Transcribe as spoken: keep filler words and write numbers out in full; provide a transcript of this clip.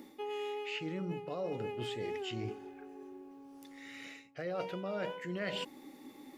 Şirin baldır bu sevgi. Hayatıma güneş